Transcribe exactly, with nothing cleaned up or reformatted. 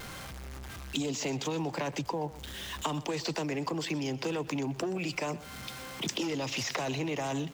y el Centro Democrático han puesto también en conocimiento de la opinión pública y de la fiscal general